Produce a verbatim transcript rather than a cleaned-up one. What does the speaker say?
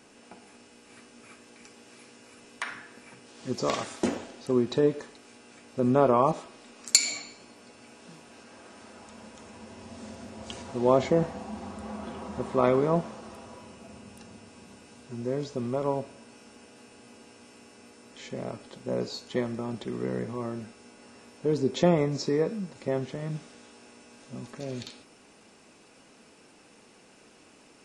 it's off. So we take the nut off, the washer, the flywheel, and there's the metal shaft that is jammed onto very hard. There's the chain, see it? The cam chain? Okay.